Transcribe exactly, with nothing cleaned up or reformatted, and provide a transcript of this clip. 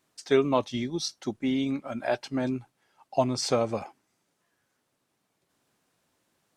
Still not used to being an admin on a server.